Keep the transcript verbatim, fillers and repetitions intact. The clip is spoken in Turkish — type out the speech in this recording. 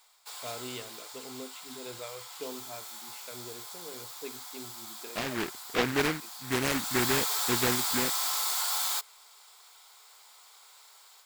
tarihi yerlerde. Onlar için de rezervasyon tarzı bir işlem gerekiyor ama yoksa gittiğimiz gibi direkt... Abi onların genel böyle özellikle